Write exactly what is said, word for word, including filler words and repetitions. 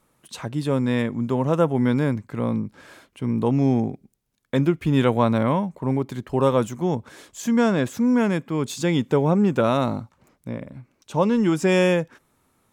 자기 전에 운동을 하다 보면은 그런 좀 너무 엔돌핀이라고 하나요? 그런 것들이 돌아가지고 수면에, 숙면에 또 지장이 있다고 합니다. 네. 저는 요새